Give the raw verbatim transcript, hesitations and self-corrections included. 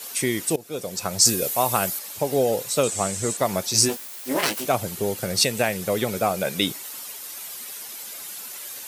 去做各种尝试的，包含透过社团或干嘛，其实你会遇到很多可能现在你都用得到的能力。